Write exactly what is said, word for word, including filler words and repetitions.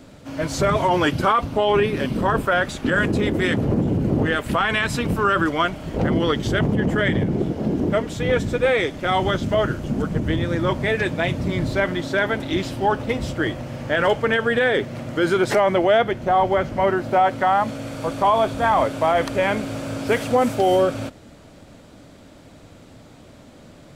And sell only top quality and Carfax guaranteed vehicles. We have financing for everyone and will accept your trade-ins. Come see us today at Cal West Motors. We're conveniently located at nineteen seventy-seven East fourteenth Street and open every day. Visit us on the web at cal west motors dot com or call us now at five one zero, six one four,